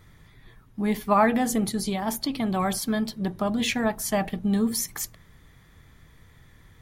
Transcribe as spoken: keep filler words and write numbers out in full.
With Vargas' enthusiastic endorsement, the publisher accepted Knopf's expansion.